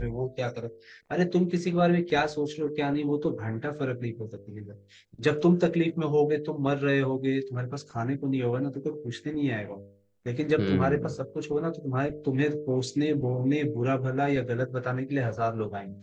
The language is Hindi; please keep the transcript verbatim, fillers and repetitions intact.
वो क्या करो, अरे तुम किसी के बारे में क्या सोच रहे हो क्या नहीं, वो तो घंटा फर्क नहीं पड़ता किसी का। जब तुम तकलीफ में होगे, तुम मर रहे होगे, तुम्हारे पास खाने को नहीं होगा ना, तो कोई पूछने नहीं आएगा। लेकिन जब तुम्हारे पास सब कुछ होगा ना, तो तुम्हारे तुम्हें कोसने, बोलने, बुरा भला या गलत बताने के लिए हजार लोग आएंगे।